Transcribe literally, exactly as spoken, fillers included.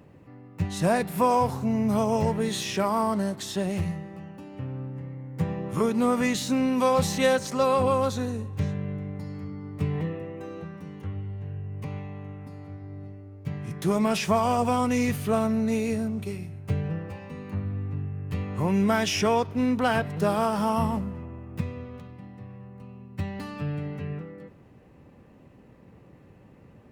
Seit Wochen hab ich's schon nicht gesehen. Wollt nur wissen, was jetzt los ist. Ich tu mir schwer, wenn ich flanieren geh. Und mein Schatten bleibt daheim.